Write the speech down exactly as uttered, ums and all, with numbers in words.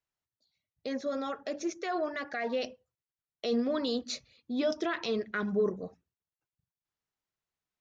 En su honor existe una calle en Múnich y otra en Hamburgo.